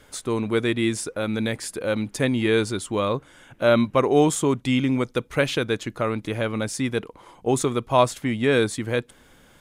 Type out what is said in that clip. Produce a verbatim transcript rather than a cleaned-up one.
milestone, whether it is um, the next um, ten years as well, um, but also dealing with the pressure that you currently have. And I see that also over the past few years, you've had